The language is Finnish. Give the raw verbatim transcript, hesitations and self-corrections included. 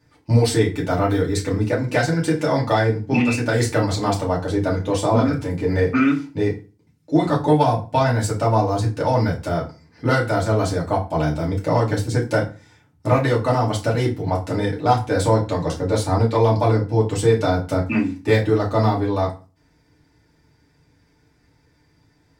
musiikki tai radioiskelmä, mikä, mikä se nyt sitten onkaan, ei puhuta mm. sitä iskelmäsanasta, vaikka siitä nyt tuossa aloitettiinkin, niin, mm. niin kuinka kova paine se tavallaan sitten on, että löytää sellaisia kappaleita, mitkä oikeasti sitten radiokanavasta riippumatta niin lähtee soittoon, koska tässähän nyt ollaan paljon puhuttu siitä, että mm. tietyillä kanavilla